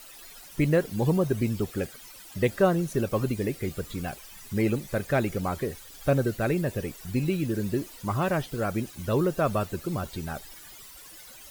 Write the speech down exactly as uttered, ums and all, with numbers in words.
பின்னர் முகமது பின் துக்ளக் டெக்கானின் சில பகுதிகளை கைப்பற்றினார், மேலும் தற்காலிகமாக தனது தலைநகரை தில்லியிலிருந்து மகாராஷ்டிராவின் தௌலதாபாத்துக்கு மாற்றினார்.